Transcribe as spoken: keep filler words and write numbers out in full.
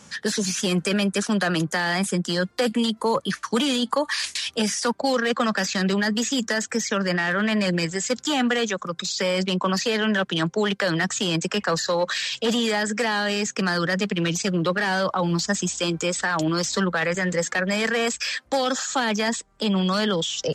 lo suficientemente fundamentada en sentido técnico y jurídico. Esto ocurre con ocasión de unas visitas que se ordenaron en el mes de septiembre. Yo creo que ustedes bien conocieron en la opinión pública de un accidente que causó heridas graves, quemaduras de primer y segundo grado a unos asistentes a uno de estos lugares de Andrés Carne de Res por fallas en uno de los eh,